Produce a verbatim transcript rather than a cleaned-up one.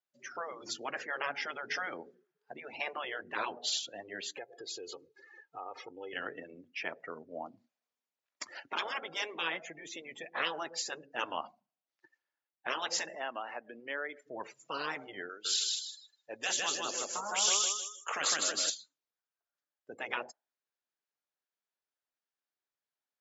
truths, what if you're not sure they're true? How do you handle your doubts and your skepticism uh, from later in chapter one? But I want to begin by introducing you to Alex and Emma. Alex and Emma had been married for five years, and this, this was the first Christmas, Christmas that they got